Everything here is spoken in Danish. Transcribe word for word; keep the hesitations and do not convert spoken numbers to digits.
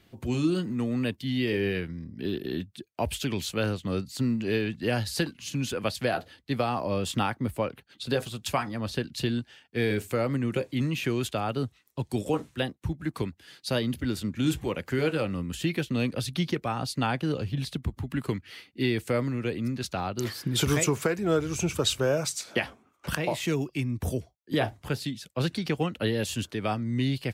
at bryde nogle af de øh, øh, obstacles, hvad hedder sådan noget, som øh, jeg selv synes var svært, det var at snakke med folk. Så derfor så tvang jeg mig selv til øh, fyrre minutter inden showet startede, at gå rundt blandt publikum. Så har jeg indspillet sådan et lydspor, der kørte, og noget musik og sådan noget, ikke? Og så gik jeg bare og snakkede og hilste på publikum øh, fyrre minutter inden det startede. Så du tog fat i noget af det, du synes var sværest? Ja. Pre-show intro. Ja, præcis. Og så gik jeg rundt, og jeg synes, det var mega